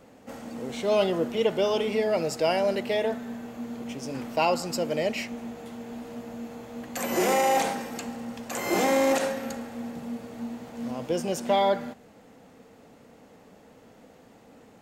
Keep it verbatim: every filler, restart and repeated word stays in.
So we're showing you repeatability here on this dial indicator, which is in thousandths of an inch. Now, business card.